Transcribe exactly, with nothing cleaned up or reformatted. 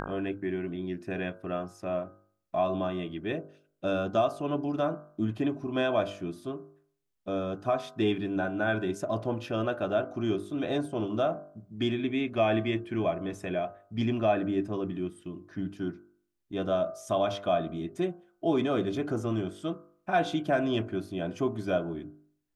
Örnek veriyorum İngiltere, Fransa, Almanya gibi. Ee, daha sonra buradan ülkeni kurmaya başlıyorsun. Ee, taş devrinden neredeyse atom çağına kadar kuruyorsun ve en sonunda belirli bir galibiyet türü var. Mesela bilim galibiyeti alabiliyorsun, kültür ya da savaş galibiyeti. Oyunu öylece kazanıyorsun. Her şeyi kendin yapıyorsun yani. Çok güzel bir oyun.